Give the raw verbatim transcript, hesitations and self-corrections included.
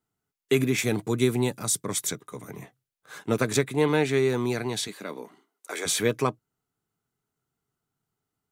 I když jen podivně a zprostředkovaně. No tak řekněme, že je mírně sichravo a že světla